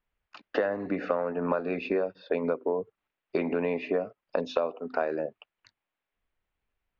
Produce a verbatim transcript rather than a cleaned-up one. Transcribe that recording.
Can be found in Malaysia, Singapore, Indonesia and southern Thailand.